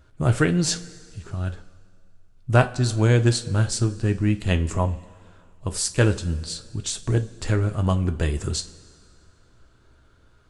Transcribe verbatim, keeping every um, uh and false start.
"My friends," he cried, "that is where this mass of debris came from, of skeletons which spread terror among the bathers.